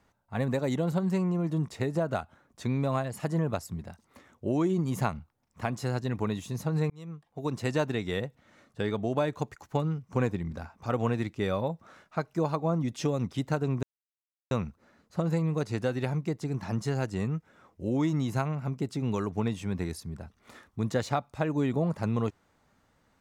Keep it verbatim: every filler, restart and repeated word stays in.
아니면 내가 이런 선생님을 둔 제자다 증명할 사진을 받습니다. 오 인 이상 단체 사진을 보내주신 선생님 혹은 제자들에게 저희가 모바일 커피 쿠폰 보내드립니다. 바로 보내드릴게요. 학교, 학원, 유치원, 기타 등등 선생님과 제자들이 함께 찍은 단체 사진 오 인 이상 함께 찍은 걸로 보내주시면 되겠습니다. 문자 샵 팔구일공 단문